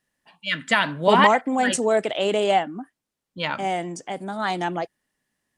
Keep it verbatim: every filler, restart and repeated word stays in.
I'm done. What? Well, Martin went like, to work at eight a.m. Yeah. And at nine, I'm like,